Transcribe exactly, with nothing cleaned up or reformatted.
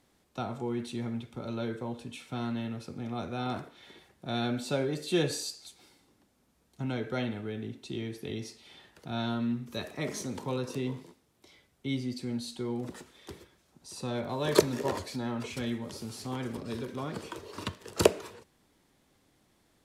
that avoids you having to put a low voltage fan in or something like that. Um, so it's just a no-brainer really to use these. Um, they're excellent quality, easy to install. So I'll open the box now and show you what's inside and what they look like.